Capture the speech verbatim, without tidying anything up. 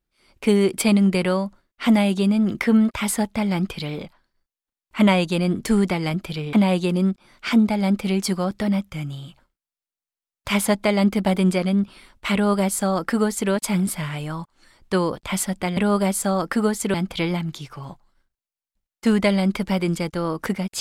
그 재능대로 하나에게는 금 다섯 달란트를, 하나에게는 두 달란트를, 하나에게는 한 달란트를 주고 떠났더니 다섯 달란트 받은 자는 바로 가서 그곳으로 장사하여 또 다섯 달러로 가서 그곳으로 달란트를 남기고 두 달란트 받은 자도 그같이